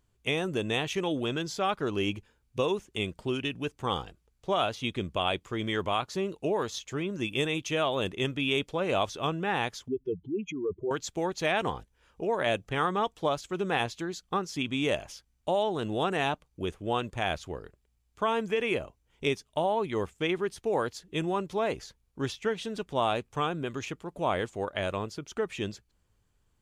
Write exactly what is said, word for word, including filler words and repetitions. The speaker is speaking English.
and the National Women's Soccer League, both included with Prime. Plus, you can buy Premier Boxing or stream the N H L and N B A playoffs on Max with the Bleacher Report Sports add-on, or add Paramount Plus for the Masters on C B S. All in one app with one password. Prime Video. It's all your favorite sports in one place. Restrictions apply. Prime membership required for add-on subscriptions.